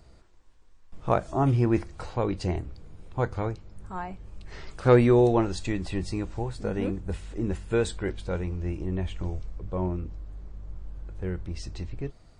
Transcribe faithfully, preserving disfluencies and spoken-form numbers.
Hi, I'm here with Chloe Tan. Hi, Chloe. Hi. Chloe, you're one of the students here in Singapore studying mm-hmm. the f in the first group studying the International Bowen Therapy Certificate.